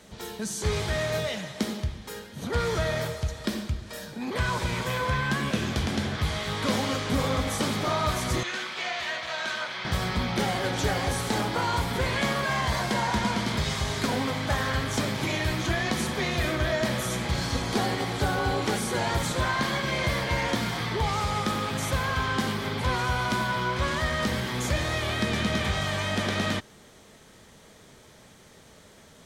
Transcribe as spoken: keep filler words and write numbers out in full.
See me through it. Now hear me right. Gonna put some thoughts together. Better dressed above forever. Gonna find some kindred spirits. Gonna throw the sets right in it. Want some volunteers?